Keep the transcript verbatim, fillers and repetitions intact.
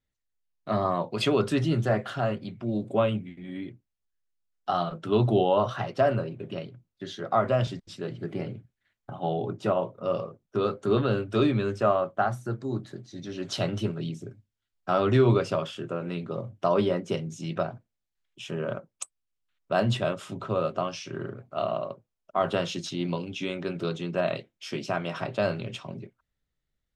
呃，我其实我最近在看一部关于呃德国海战的一个电影，就是二战时期的一个电影，然后叫呃德德文德语名字叫《Das Boot》，其实就是潜艇的意思。然后有六个小时的那个导演剪辑版，是完全复刻了当时呃二战时期盟军跟德军在水下面海战的那个场景。